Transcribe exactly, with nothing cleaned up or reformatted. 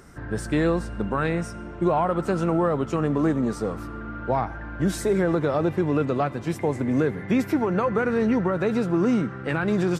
The skills, the brains, you got all the potential in the world, but you don't even believe in yourself. Why? You sit here and look at other people live the life that you're supposed to be living. These people know better than you, bro. They just believe. And I need you to